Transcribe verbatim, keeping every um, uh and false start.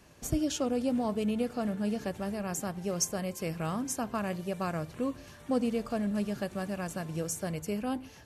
رئیس شورای معاونین کانون‌های خدمت رضوی استان تهران، سفر علی براتلو، مدیر کانون‌های خدمت رضوی استان تهران،